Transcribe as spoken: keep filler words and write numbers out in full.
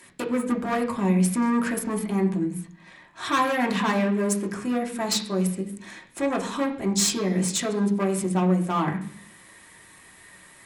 It was the boy choir singing Christmas anthems. Higher and higher rose the clear, fresh voices, full of hope and cheer, as children's voices always are.